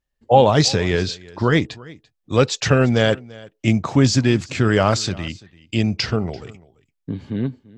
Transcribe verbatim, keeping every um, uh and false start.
All I say is, great. Let's turn that inquisitive curiosity internally. Mm-hmm.